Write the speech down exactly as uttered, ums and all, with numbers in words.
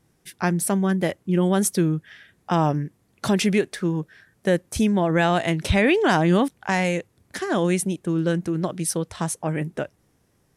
if I'm someone that, you know, wants to um, contribute to the team morale and caring lah, you know, I kind of always need to learn to not be so task oriented.